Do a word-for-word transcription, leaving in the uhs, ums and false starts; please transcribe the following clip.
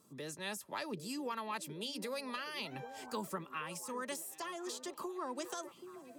business, why would you want to watch me doing mine? Go from eyesore to stylish decor with a